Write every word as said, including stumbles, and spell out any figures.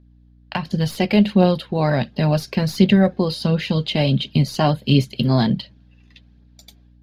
After the Second World War there was considerable social change in south-east England.